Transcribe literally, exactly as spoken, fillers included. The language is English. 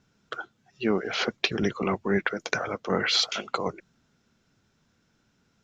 You effectively collaborate with developers and code.